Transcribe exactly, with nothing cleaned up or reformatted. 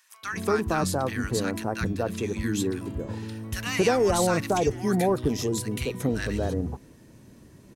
thirty-five thousand parents I conducted a few years ago. Today, I want to cite a few more conclusions that came from that inquiry.